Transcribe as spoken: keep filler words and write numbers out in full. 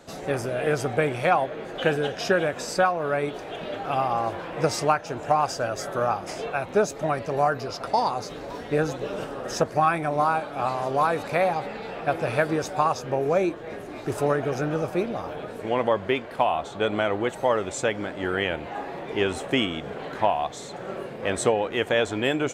is a, is a big help because it should accelerate uh, the selection process for us. At this point, the largest cost is supplying a, li uh, a live calf at the heaviest possible weight before he goes into the feedlot. One of our big costs, it doesn't matter which part of the segment you're in, is feed costs. And so if as an industry